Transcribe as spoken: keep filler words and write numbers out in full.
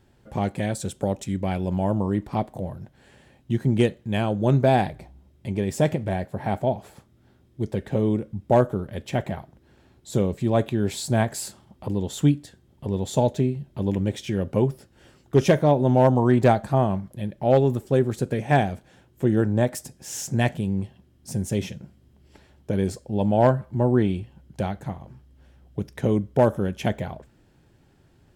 Podcast is brought to you by Lamar Marie Popcorn. You can get now one bag and get a second bag for half off with the code Barker at checkout. So if you like your snacks a little sweet, a little salty, a little mixture of both, go check out lamar marie dot com and all of the flavors that they have for your next snacking sensation. That is lamar marie dot com with code Barker at checkout.